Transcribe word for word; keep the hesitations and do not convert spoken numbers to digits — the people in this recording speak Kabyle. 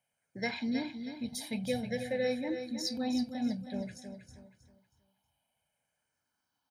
D aḥniḥ yettfeggiḍ d afrayen yesswayen tameddurt.